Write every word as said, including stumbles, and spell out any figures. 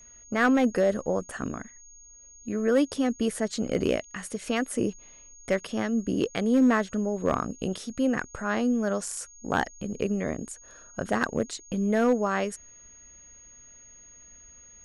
Now, my good old Tamar, you really can't be such an idiot as to fancy there can be any imaginable wrong in keeping that prying little slut in ignorance of that which in no wise